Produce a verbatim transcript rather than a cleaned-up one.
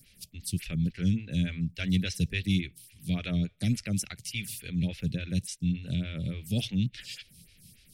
zu vermitteln. Ähm, Daniela Stepetti war da ganz, ganz aktiv im Laufe der letzten äh, Wochen.